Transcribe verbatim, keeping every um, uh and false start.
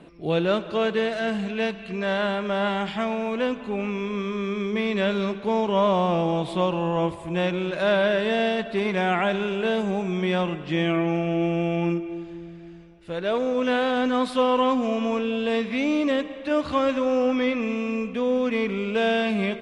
ولقد أهلكنا ما حولكم من القرى وصرفنا الآيات لعلهم يرجعون فلولا نصرهم الذين اتخذوا من دون الله